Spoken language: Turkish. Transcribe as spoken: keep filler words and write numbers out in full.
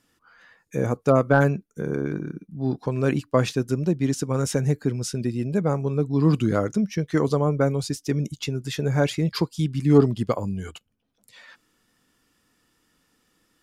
E, hatta ben e, bu konulara ilk başladığımda birisi bana sen hacker mısın dediğinde ben bununla gurur duyardım. Çünkü o zaman ben o sistemin içini dışını her şeyini çok iyi biliyorum gibi anlıyordum.